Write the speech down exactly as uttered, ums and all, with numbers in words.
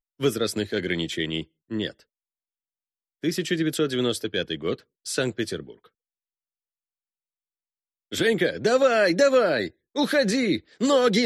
Возрастных ограничений нет. тысяча девятьсот девяносто пятый год, Санкт-Петербург. «Женька, давай, давай! Уходи! Ноги,